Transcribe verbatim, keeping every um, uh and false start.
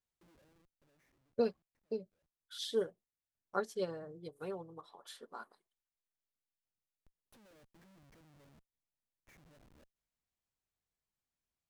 对对，是，而且也没有那么好吃吧？